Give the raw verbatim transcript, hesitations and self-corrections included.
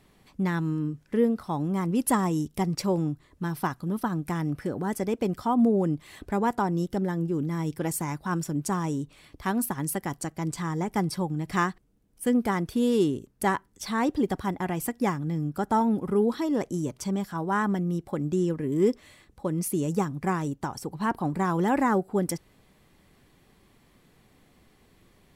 นำเรื่องของงานวิจัยกัญชงมาฝากคุณผู้ฟังกันเผื่อว่าจะได้เป็นข้อมูลเพราะว่าตอนนี้กำลังอยู่ในกระแสความสนใจทั้งสารสกัดจากกัญชาและกัญชงนะคะซึ่งการที่จะใช้ผลิตภัณฑ์อะไรสักอย่างหนึ่งก็ต้องรู้ให้ละเอียดใช่ไหมคะว่ามันมีผลดีหรือผลเสียอย่างไรต่อสุขภาพของเราแล้วเราควรจะ